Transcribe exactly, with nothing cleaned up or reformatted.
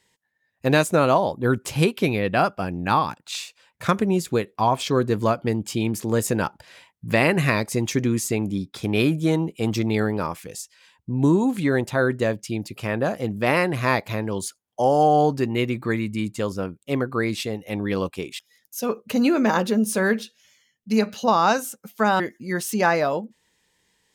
And that's not all. They're taking it up a notch. Companies with offshore development teams, listen up. Van Hack's introducing the Canadian Engineering Office. Move your entire dev team to Canada, and Van Hack handles all the nitty-gritty details of immigration and relocation. So can you imagine, Serge, the applause from your C I O?